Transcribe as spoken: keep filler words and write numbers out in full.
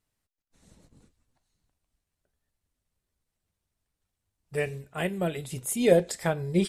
Denn einmal infiziert kann nicht